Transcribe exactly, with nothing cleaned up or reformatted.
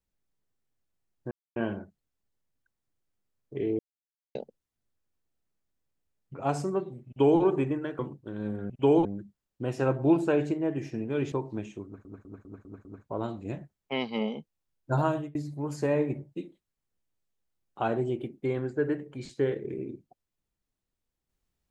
He. E, Aslında doğru dediğin ne? E, doğru. Mesela Bursa için ne düşünülüyor? İşte çok meşhurdur falan diye. Hı hı. Daha önce biz Bursa'ya gittik. Ailece gittiğimizde dedik ki işte